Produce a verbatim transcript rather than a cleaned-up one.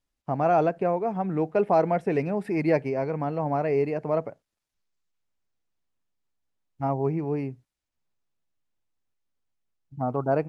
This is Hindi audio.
हमारा अलग क्या होगा, हम लोकल फार्मर से लेंगे उस एरिया की। अगर मान लो हमारा एरिया तुम्हारा प- हाँ वही वही। हाँ तो डायरेक्ट